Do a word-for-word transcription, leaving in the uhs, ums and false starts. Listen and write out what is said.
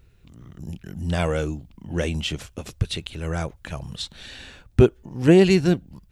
narrow range of, of particular outcomes. But really the